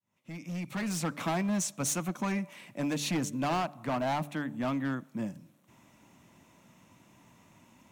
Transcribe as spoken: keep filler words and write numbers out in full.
He, he praises her kindness specifically, and that she has not gone after younger men.